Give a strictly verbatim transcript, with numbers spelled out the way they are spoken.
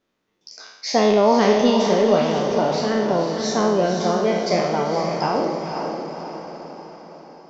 細佬喺天水圍流浮山道收養咗一隻流浪狗